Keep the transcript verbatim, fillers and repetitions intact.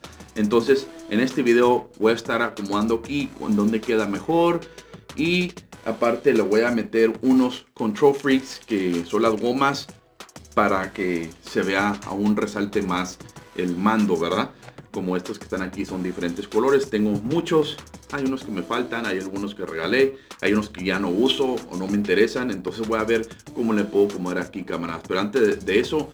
Entonces en este video voy a estar acomodando aquí con donde queda mejor, y aparte le voy a meter unos control freaks que son las gomas para que se vea aún resalte más el mando, ¿verdad? Como estos que están aquí son diferentes colores. Tengo muchos, hay unos que me faltan, hay algunos que regalé, hay unos que ya no uso o no me interesan. Entonces voy a ver cómo le puedo acomodar aquí, camaradas. Pero antes de eso